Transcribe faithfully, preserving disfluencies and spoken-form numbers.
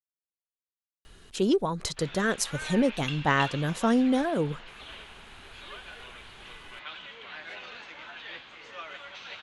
She wanted to dance with him again bad enough, I know.